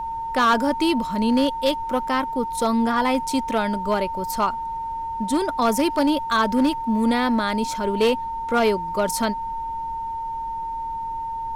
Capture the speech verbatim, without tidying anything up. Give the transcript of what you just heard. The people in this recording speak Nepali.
काघती भनिने एक प्रकारको चङ्गालाई चित्रण गरेको छ, जुन अझै पनि आधुनिक मुना मानिसहरूले प्रयोग गर्छन्।